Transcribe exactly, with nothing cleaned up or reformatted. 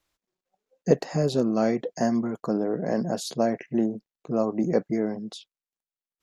It has a light amber color and a slightly cloudy appearance.